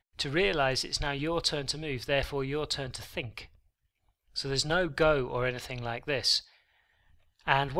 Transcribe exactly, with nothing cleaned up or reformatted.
to realise it's now your turn to move, therefore your turn to think. So there's no go or anything like this. And